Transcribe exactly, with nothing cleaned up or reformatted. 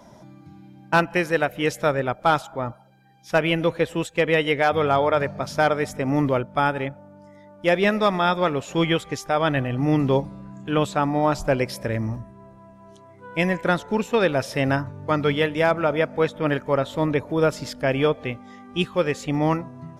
Antes de la fiesta de la Pascua, sabiendo Jesús que había llegado la hora de pasar de este mundo al Padre, y habiendo amado a los suyos que estaban en el mundo, los amó hasta el extremo. En el transcurso de la cena, cuando ya el diablo había puesto en el corazón de Judas Iscariote, hijo de Simón,